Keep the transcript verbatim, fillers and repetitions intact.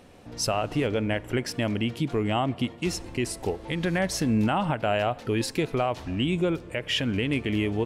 साथ ही अगर नेटफ्लिक्स ने अमेरिकी प्रोग्राम की इस किस्त को इंटरनेट से ना हटाया तो इसके खिलाफ लीगल एक्शन लेने के लिए वो